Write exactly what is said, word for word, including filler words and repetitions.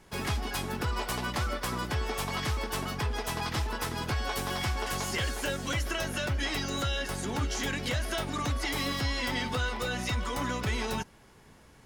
Сердце быстро забилось, у черкеса в груди, баба Зинку любил.